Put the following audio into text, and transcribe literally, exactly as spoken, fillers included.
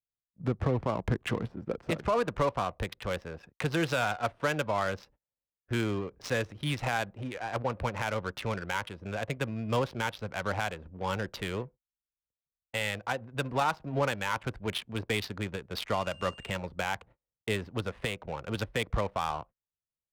the profile pic choices that suck. It's probably the profile pic choices, because there's a, a friend of ours who says he's had, he at one point had over two hundred matches, and I think the most matches I've ever had is one or two. And I, the last one I matched with, which was basically the, the straw that broke the camel's back, is was a fake one. It was a fake profile.